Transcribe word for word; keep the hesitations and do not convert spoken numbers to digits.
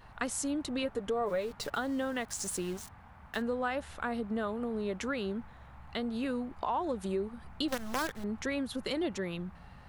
I seemed to be at the doorway to unknown ecstasies, and the life I had known only a dream, and you, all of you, even Martin, dreams within a dream.